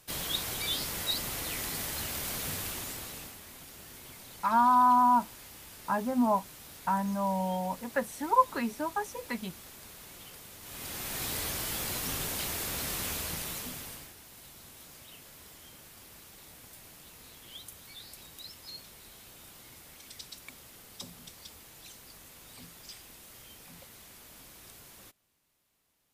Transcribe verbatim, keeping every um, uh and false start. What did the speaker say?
ああ、あ、でも、あのーやっぱりすごく忙しい時、